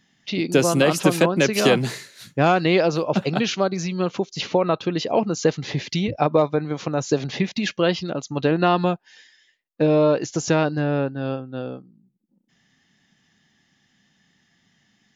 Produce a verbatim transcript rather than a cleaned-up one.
Die das nächste Anfang Fettnäpfchen. neunziger. Ja, nee, also auf Englisch war die siebenhundertfünfzig vor natürlich auch eine siebenhundertfünfzig, aber wenn wir von der siebenhundertfünfzig sprechen als Modellname, äh, ist das ja eine, eine, eine